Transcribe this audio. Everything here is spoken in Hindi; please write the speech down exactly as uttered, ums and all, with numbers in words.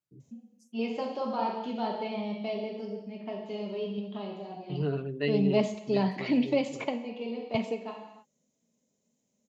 ये सब तो बाद की बातें हैं, पहले तो जितने खर्चे हैं वही नहीं उठाए जा रहे हैं। हाँ, तो नहीं, नहीं, इन्वेस्ट क्ला बिल्कुल, इन्वेस्ट बिल्कुल। करने के लिए पैसे कहाँ